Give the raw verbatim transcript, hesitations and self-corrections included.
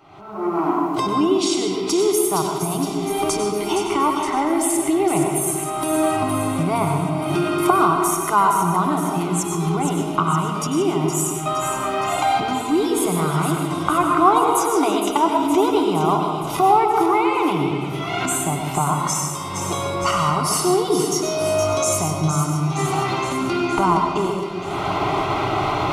We should do something to pick up her spirits. Then Fox got one of his great ideas. Louise and I are going to make a video for Granny, said Fox. How sweet, said Mom. But it